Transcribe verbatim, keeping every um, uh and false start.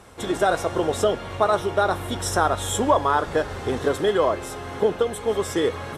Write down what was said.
Utilizar essa promoção para ajudar a fixar a sua marca entre as melhores. Contamos com você.